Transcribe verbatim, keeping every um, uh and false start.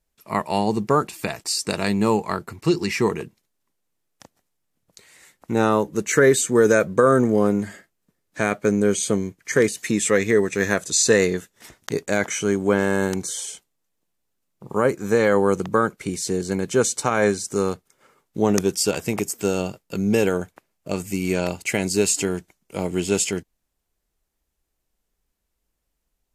are all the burnt fats that I know are completely shorted. Now, the trace where that burn one happened, there's some trace piece right here which I have to save. It actually went right there where the burnt piece is, and it just ties the one of its, uh, I think it's the emitter of the uh, transistor uh, resistor.